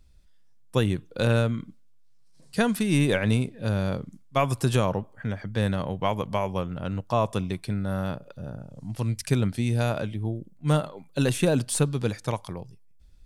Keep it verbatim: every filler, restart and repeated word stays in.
طيب كان في يعني بعض التجارب احنا حبينا او بعض بعض النقاط اللي كنا المفروض نتكلم فيها اللي هو ما الاشياء اللي تسبب الاحتراق الوظيفي.